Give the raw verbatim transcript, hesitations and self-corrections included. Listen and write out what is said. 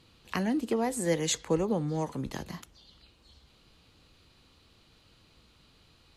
الان دیگه باید زرشک پلو با مرغ میدادن.